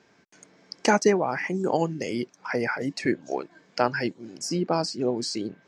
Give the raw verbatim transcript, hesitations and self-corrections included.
家姐話興安里係喺屯門，但係唔知巴士路線